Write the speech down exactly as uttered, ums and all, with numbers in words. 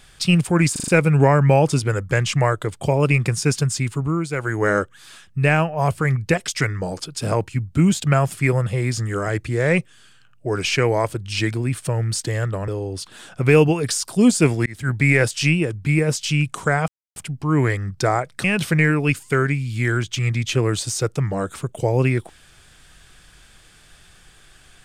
eighteen forty-seven Rahr Malt has been a benchmark of quality and consistency for brewers everywhere, now offering Dextrin Malt to help you boost mouthfeel and haze in your I P A, or to show off a jiggly foam stand on hills. Available exclusively through B S G at b s g craft brewing dot com. And for nearly thirty years, G and D Chillers has set the mark for quality.